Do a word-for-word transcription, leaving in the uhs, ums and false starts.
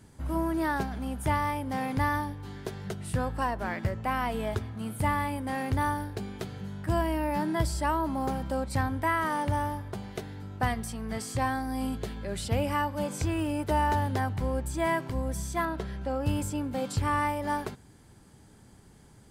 姑娘你在哪儿呢？说快板的大爷你在哪儿呢？膈应人的小魔都长大了，半情的乡音有谁还会记得？那古街故乡都已经被拆了。